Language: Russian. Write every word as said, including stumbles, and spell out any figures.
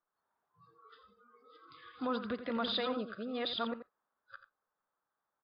Может быть, ты мошенник? Конечно, мы...